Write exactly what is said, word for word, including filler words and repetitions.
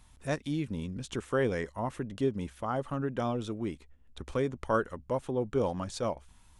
That evening, Mister Fraley offered to give me five hundred dollars a week to play the part of Buffalo Bill myself.